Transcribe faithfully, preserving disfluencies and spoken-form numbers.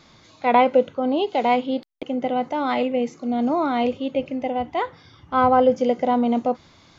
కడాయి పెట్టుకొని కడాయి హీట్ ఎక్కిన తర్వాత ఆయిల్ వేసుకున్నాను. ఆయిల్ హీట్ ఎక్కిన తర్వాత ఆవాలు, జీలకర్ర, మినపప్పు